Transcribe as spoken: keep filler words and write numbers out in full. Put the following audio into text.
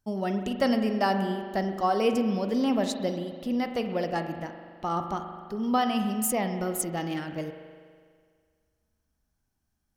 ಒಂಟಿತನದಿಂದಾಗಿ ತನ್ ಕಾಲೇಜಿನ್ ಮೊದಲ್ನೇ ವರ್ಷದಲ್ಲಿ ಖಿನ್ನತೆಗ್ ಒಳಗಾಗಿದ್ದ. ಪಾಪ, ತುಂಬಾನೇ ಹಿಂಸೆ ಅನ್ಭವ್ಸಿದಾನೆ ಆಗಲ್ಲಿ.